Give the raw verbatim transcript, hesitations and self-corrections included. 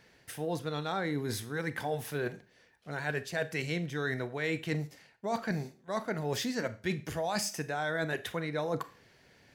Forsman, I know he was really confident when I had a chat to him during the week. And Rockin' Rockin' Horse, she's at a big price today, around that twenty dollars.